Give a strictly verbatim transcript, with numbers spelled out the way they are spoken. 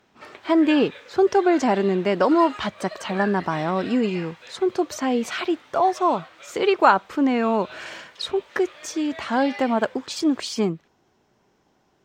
한디, 손톱을 자르는데 너무 바짝 잘랐나봐요. 유유, 손톱 사이 살이 떠서 쓰리고 아프네요. 손끝이 닿을 때마다 욱신욱신.